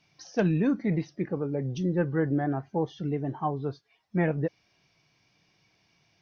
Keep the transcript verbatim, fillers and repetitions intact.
Absolutely despicable, like gingerbread men are forced to live in houses made of their